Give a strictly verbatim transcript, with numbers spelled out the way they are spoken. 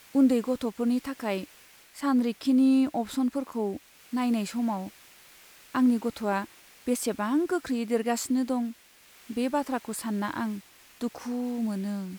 उन्दै गथ'फोरनि थाखाय सानरिखिनि अप्शनफोरखौ नायनाय समाव आंनि गथ'आ बेसेबां गोख्रैयै देरगासिनो दं, बे बाथ्राखौ सान्ना आं दुखु मोनो।